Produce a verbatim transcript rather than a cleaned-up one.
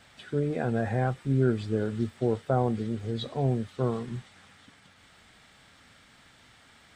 three and a half years there before founding his own firm.